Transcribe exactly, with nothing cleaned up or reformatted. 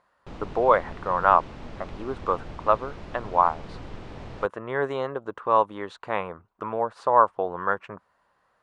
The boy had grown up, and he was both clever and wise. But the nearer the end of the twelve years came, the more sorrowful the merchant